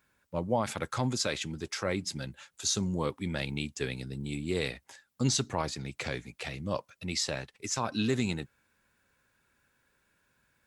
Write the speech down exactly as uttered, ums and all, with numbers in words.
My wife had a conversation with a tradesman for some work we may need doing in the new year. Unsurprisingly, COVID came up, and he said, it's like living in a